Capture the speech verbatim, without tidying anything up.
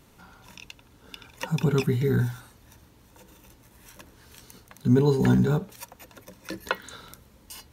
How about over here? The middle's lined up.